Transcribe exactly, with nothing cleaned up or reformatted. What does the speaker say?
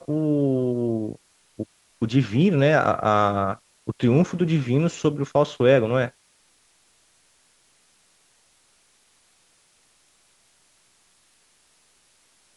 o, o, o divino, né? A, a, o triunfo do divino sobre o falso ego, não é?